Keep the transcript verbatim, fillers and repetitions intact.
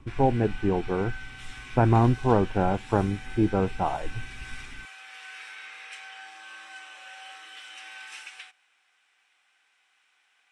central midfielder Simone Perrota from Thibaut side.